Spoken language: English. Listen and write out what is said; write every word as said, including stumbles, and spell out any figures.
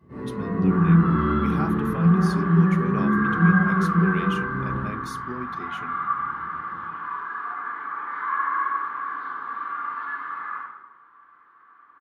learning, we have to find a suitable trade-off between exploration and exploitation.